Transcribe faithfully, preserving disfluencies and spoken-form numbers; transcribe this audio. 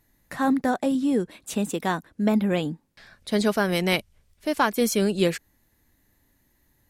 com dot a u 前斜杠 mentoring。全球范围内，非法进行野